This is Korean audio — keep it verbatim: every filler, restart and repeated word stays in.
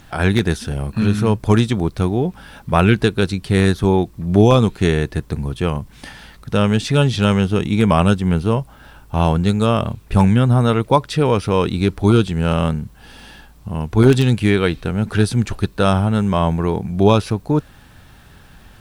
알게 됐어요. 그래서 음. 버리지 못하고 마를 때까지 계속 모아놓게 됐던 거죠. 그다음에 시간이 지나면서 이게 많아지면서 아 언젠가 벽면 하나를 꽉 채워서 이게 보여지면 어, 보여지는 기회가 있다면 그랬으면 좋겠다 하는 마음으로 모았었고